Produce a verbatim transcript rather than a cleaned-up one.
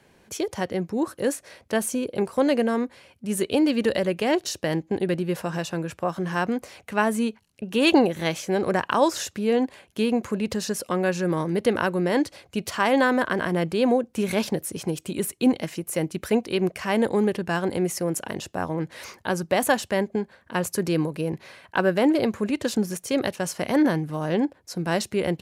hat im Buch, ist, dass sie im Grunde genommen diese individuelle Geldspenden, über die wir vorher schon gesprochen haben, quasi gegenrechnen oder ausspielen gegen politisches Engagement mit dem Argument, die Teilnahme an einer Demo, die rechnet sich nicht, die ist ineffizient, die bringt eben keine unmittelbaren Emissionseinsparungen. Also besser spenden als zur Demo gehen. Aber wenn wir im politischen System etwas verändern wollen, zum Beispiel